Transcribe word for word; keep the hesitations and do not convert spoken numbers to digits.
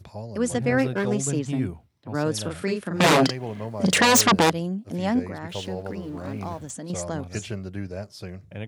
Pollen. It was a very early season. Hue. The roads were free from mud. The trails were budding, and the young grass showed green on all the sunny slopes. Itching to do that soon. And